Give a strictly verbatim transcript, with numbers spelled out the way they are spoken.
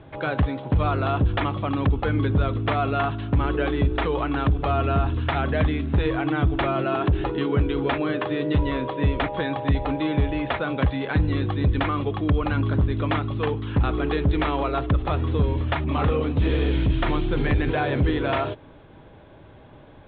kazi nkupala mafano kupembeza kubala madalito anakubala adalite anakubala iwe ndi wa mwezi nyenyezi mpenzi kundililisa ngati anyezi ndimango kuona nkasika maso apande ntima wala sapaso malonje monse mene ndayambila